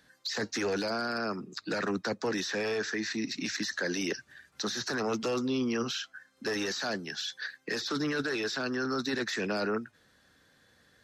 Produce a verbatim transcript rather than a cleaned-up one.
se activó la, la ruta por I C F y, y Fiscalía. Entonces tenemos dos niños de diez años. Estos niños de diez años nos direccionaron